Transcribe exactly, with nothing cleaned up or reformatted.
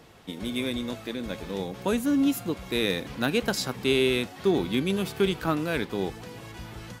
右上に載ってるんだけど、ポイズンミストって投げた射程と弓の飛距離考えると